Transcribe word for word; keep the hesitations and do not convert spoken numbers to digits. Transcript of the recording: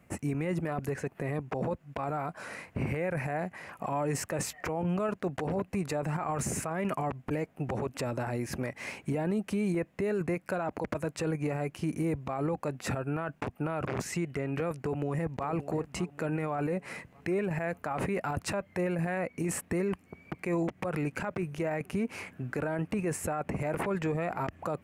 Image में आप देख सकते हैं बहुत बड़ा हेयर है और इसका स्ट्रॉन्गर तो बहुत ही ज़्यादा है और शाइन और ब्लैक बहुत ज़्यादा है इसमें। यानी कि ये तेल देखकर आपको पता चल गया है कि ये बालों का झड़ना, टूटना, रूसी, डैंड्रफ, दो मुँहे बाल को ठीक करने वाले तेल है। काफ़ी अच्छा तेल है। इस तेल के ऊपर लिखा भी गया है कि गारंटी के साथ हेयरफॉल जो है आपका